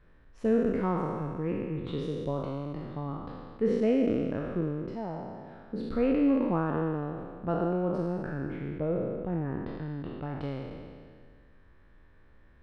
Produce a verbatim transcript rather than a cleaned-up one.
So calm, great reaches his body and heart. This lady, of whom we tell, was prayed and required in love by the lords of her country, both by night and by day.